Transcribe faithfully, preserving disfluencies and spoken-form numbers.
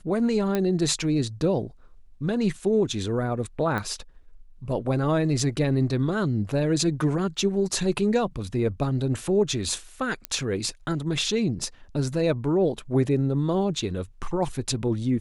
When the iron industry is dull, many forges are out of blast, but when iron is again in demand, there is a gradual taking up of the abandoned forges, factories and machines as they are brought within the margin of profitable use.